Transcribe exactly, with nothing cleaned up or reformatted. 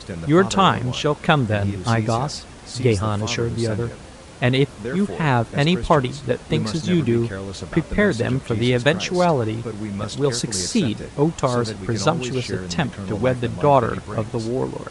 Your time shall come then, Aigos, Gehan assured the other. And if you have any party that thinks as you do, prepare them for the eventuality that will succeed Otar's presumptuous attempt to wed the daughter of the warlord.